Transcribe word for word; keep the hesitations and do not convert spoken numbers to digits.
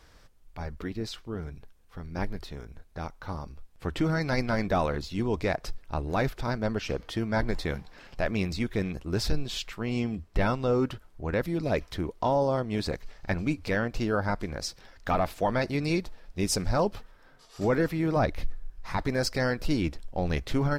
by Breedis Rune from Magnatune dot com. For two hundred ninety-nine dollars, you will get a lifetime membership to Magnatune. That means you can listen, stream, download, whatever you like to all our music, and we guarantee your happiness. Got a format you need? Need some help? Whatever you like. Happiness guaranteed. Only two hundred